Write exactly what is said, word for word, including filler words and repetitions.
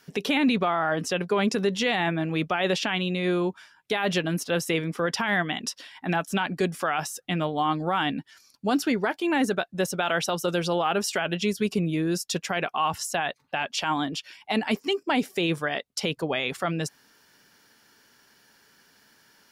the candy bar instead of going to the gym, and we buy the shiny new gadget instead of saving for retirement. And that's not good for us in the long run. Once we recognize about this about ourselves, though, there's a lot of strategies we can use to try to offset that challenge. And I think my favorite takeaway from this